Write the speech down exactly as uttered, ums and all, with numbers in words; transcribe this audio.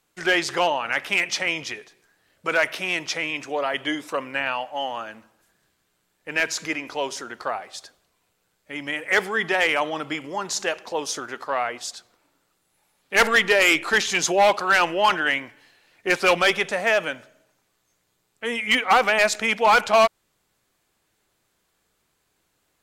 Yesterday's gone. I can't change it. But I can change what I do from now on. And that's getting closer to Christ. Amen. Every day I want to be one step closer to Christ. Every day Christians walk around wondering if they'll make it to heaven. I've asked people, I've talked